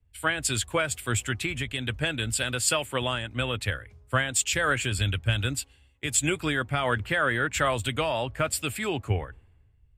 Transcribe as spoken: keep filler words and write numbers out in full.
France's quest for strategic independence and a self-reliant military. France cherishes independence. Its nuclear-powered carrier, Charles de Gaulle, cuts the fuel cord.